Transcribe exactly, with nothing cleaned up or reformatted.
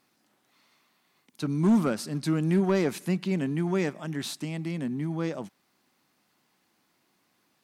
to move us into a new way of thinking, a new way of understanding, a new way of